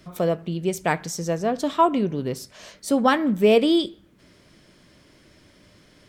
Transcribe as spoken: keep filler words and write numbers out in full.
for the previous practices as well. So how do you do this? So one very